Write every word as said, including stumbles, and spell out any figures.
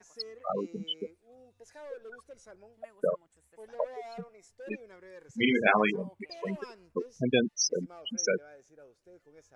hacer eh, un pescado. ¿Le gusta el salmón? Me gusta mucho este. Pues le voy a dar una historia y una breve receta. Pero antes, estimado Freddy, le va a decir a usted con esa